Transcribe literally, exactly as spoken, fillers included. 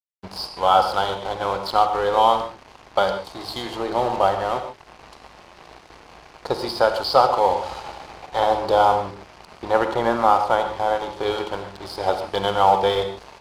last night. I know it's not very long, but he's usually home by now because he's such a suckhole. And um, he never came in last night and had any food, and he hasn't been in all day.